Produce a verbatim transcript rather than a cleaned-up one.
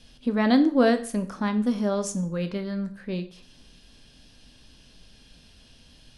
He ran in the woods and climbed the hills and waded in the creek.